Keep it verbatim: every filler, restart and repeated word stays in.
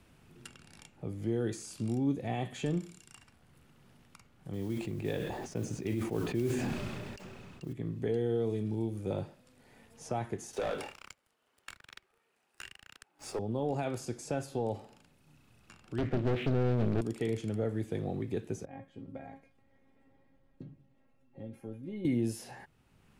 a very smooth action. I mean, we can get, since it's eighty-four tooth, we can barely move the socket stud. So we'll know we'll have a successful repositioning and lubrication of everything when we get this action back. And for these,